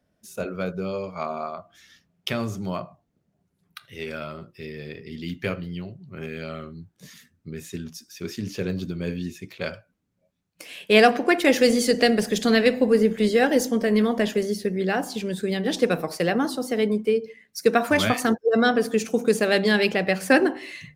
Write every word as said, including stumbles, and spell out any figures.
Salvador a quinze mois et, euh, et, et il est hyper mignon. Et, euh, mais c'est, le, c'est aussi le challenge de ma vie, c'est clair. Et alors, pourquoi tu as choisi ce thème? Parce que je t'en avais proposé plusieurs et spontanément, tu as choisi celui-là. Si je me souviens bien, je t'ai pas forcé la main sur sérénité. Parce que parfois, ouais. je force un peu la main parce que je trouve que ça va bien avec la personne.